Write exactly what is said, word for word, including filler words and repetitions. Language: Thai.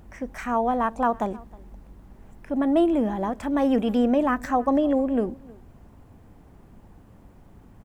คือเขาว่ารักเราแต่คือมันไม่เหลือแล้วทำไมอยู่ดีๆไม่รักเขาก็ไม่รู้หรือ